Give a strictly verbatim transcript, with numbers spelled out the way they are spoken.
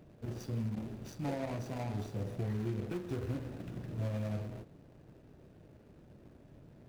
with some small ensemble stuff for you, a bit different. Uh,